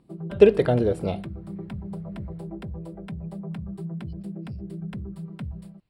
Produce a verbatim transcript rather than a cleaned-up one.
やってるって感じですね。